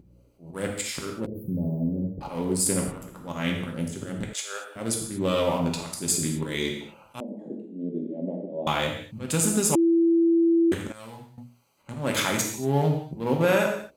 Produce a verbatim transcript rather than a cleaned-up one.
ripped shirtless men posed in a perfect line for an Instagram picture. That was pretty low on the toxicity rate. I'm not gonna lie. But doesn't this all though? Kind of like high school a little bit?